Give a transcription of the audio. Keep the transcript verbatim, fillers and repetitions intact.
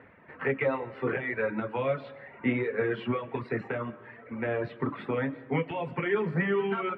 Raquel Ferreira na voz e uh, João Conceição nas percussões. Um aplauso para eles e o...